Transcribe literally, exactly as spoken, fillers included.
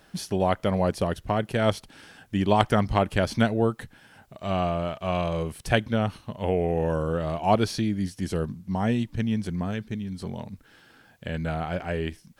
It's the Locked On White Sox podcast, the Locked On Podcast Network uh, of Tegna or uh, Odyssey. These these are my opinions and my opinions alone. And uh, I, I